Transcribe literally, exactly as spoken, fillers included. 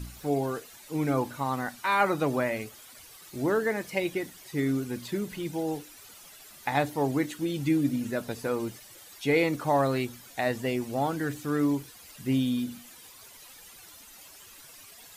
for Uno Connor out of the way, we're going to take it to the two people as for which we do these episodes, Jay and Carly, as they wander through the